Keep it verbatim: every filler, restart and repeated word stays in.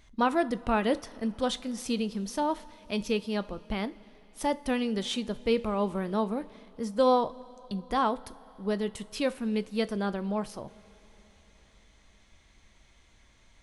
Mavra departed, and Plushkin, seating himself and taking up a pen, sat turning the sheet of paper over and over, as though in doubt whether to tear from it yet another morsel.